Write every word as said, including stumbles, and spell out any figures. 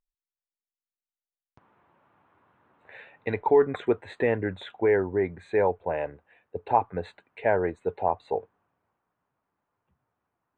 In accordance with the standard square rig sail plan, the topmast carries the topsail.